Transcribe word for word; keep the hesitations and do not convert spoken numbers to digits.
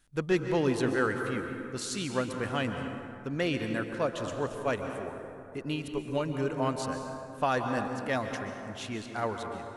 The big bullies are very few. The sea runs behind them. The maid in their clutch is worth fighting for. It needs but one good onset, five minutes gallantry, and she is ours again.